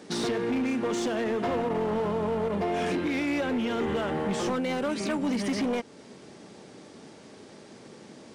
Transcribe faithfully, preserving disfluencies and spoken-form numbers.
Πλήγωσα εγώ ή αν η αγάπη σου. Ο νεαρός τραγουδιστής είναι